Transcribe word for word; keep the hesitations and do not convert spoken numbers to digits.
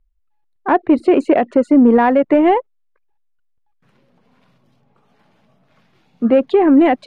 अब फिर से इसे अच्छे से मिला लेते हैं। देखिए हमने अच्छे